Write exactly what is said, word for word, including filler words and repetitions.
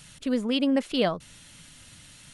She was leading the field.